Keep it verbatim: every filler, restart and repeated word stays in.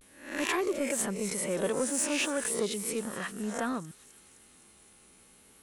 I tried to think of something to say, but it was a social exigency that left me dumb.